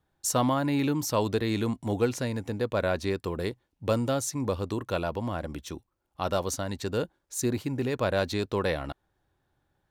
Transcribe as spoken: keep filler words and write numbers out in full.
സമാനയിലും സൗദരയിലും മുഗൾ സൈന്യത്തിന്റെ പരാജയത്തോടെ ബന്ദാ സിംഗ് ബഹദൂർ കലാപം ആരംഭിച്ചു, അത് അവസാനിച്ചത് സിർഹിന്ദിലെ പരാജയത്തോടെയാണ്.